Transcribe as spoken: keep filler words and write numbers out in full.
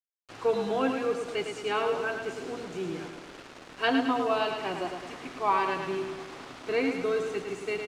com molho especial antes um dia. Al-Mawal, casa típico árabe, três dois sete sete